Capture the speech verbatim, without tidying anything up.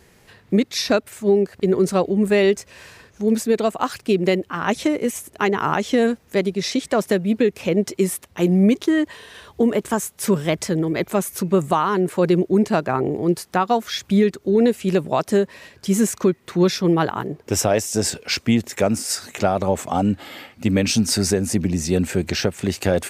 Mitschöpfung in unserer Umwelt. Wo müssen wir darauf Acht geben? Denn Arche ist eine Arche, wer die Geschichte aus der Bibel kennt, ist ein Mittel, um etwas zu retten, um etwas zu bewahren vor dem Untergang. Und darauf spielt ohne viele Worte diese Skulptur schon mal an. Das heißt, es spielt ganz klar darauf an, die Menschen zu sensibilisieren für Geschöpflichkeit,